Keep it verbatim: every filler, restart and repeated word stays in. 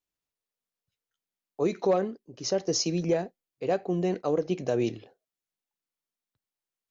Ohikoan gizarte zibila erakundeen aurretik dabil.